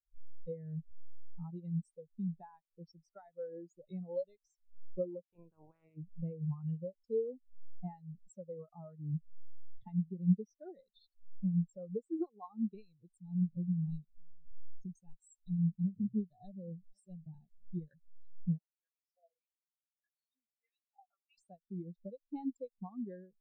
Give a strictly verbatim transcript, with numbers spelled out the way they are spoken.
their audience, their feedback, their subscribers, the analytics were looking the way they wanted it to. And so they were already kind of getting discouraged. And so this is a long game. It's not an overnight success. And I don't think we've ever said that here. You know, at least that two years, but it can take longer